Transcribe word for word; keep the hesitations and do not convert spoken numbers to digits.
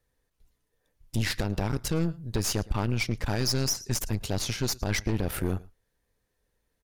Die Standarte des japanischen Kaisers ist ein klassisches Beispiel dafür.